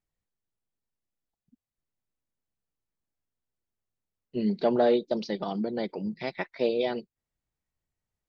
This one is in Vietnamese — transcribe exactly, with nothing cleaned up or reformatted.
Ừ, trong đây trong Sài Gòn bên này cũng khá khắt khe anh.